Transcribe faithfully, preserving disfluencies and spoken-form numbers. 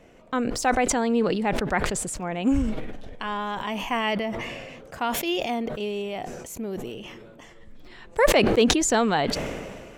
Um, start by telling me what you had for breakfast this morning. Uh, I had coffee and a smoothie. Perfect. Thank you so much.